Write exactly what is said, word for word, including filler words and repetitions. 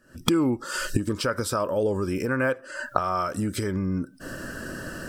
do. You can check us out all over the internet. Uh, you can